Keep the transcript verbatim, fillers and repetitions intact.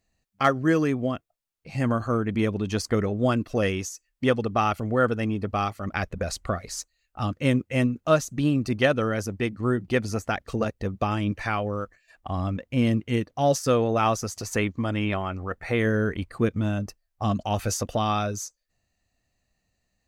I really want him or her to be able to just go to one place, be able to buy from wherever they need to buy from at the best price. Um, and, and us being together as a big group gives us that collective buying power. Um, and it also allows us to save money on repair, equipment, um, office supplies.